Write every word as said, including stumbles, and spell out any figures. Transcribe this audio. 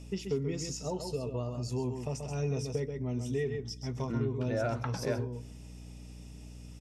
Ich, bei mir ist es auch so, aber an so fast allen Aspekten meines Lebens. Einfach nur, weil ja, es einfach so... Ja.